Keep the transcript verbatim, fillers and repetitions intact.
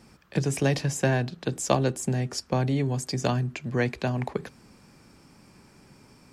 It is later said that Solid Snake's body was designed to break down quickly.